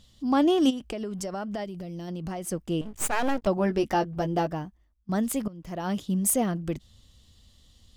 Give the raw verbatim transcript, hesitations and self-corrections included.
ಮನೇಲಿ ಕೆಲ್ವು ಜವಾಬ್ದಾರಿಗಳ್ನ ನಿಭಾಯ್ಸೋಕೆ ಸಾಲ ತಗೊಳ್ಬೇಕಾಗ್ ಬಂದಾಗ ಮನ್ಸಿಗೊಂಥರ ಹಿಂಸೆ ಆಗ್ಬಿಡ್ತು.